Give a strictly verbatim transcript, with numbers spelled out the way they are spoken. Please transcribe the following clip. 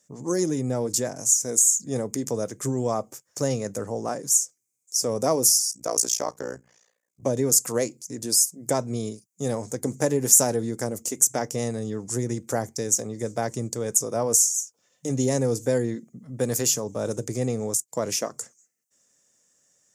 really know jazz as, you know, people that grew up playing it their whole lives. So that was that was a shocker, but it was great. It just got me, you know, the competitive side of you kind of kicks back in and you really practice and you get back into it. So that was, in the end, it was very beneficial, but at the beginning it was quite a shock.